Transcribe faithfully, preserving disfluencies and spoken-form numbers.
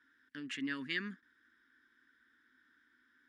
Don't you know him?